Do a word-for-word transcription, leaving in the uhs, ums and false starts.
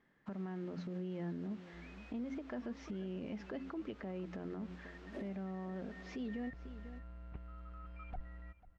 formando su vida, ¿no? En ese caso sí, es, es complicadito, ¿no? Pero sí, yo...